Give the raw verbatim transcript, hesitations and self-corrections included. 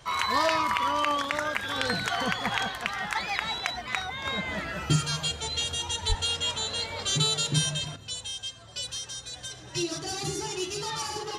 Otro, otro. Y otra vez ese gritito para su